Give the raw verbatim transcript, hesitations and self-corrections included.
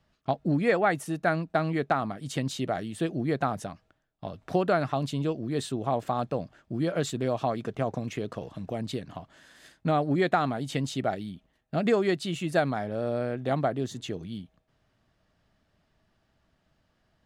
好，五月外资当当月大买一千七百亿，所以五月大涨。哦，波段行情就五月十五号发动，五月二十六号一个跳空缺口很关键哈。那五月大买一千七百亿，然后六月继续再买了两百六十九亿。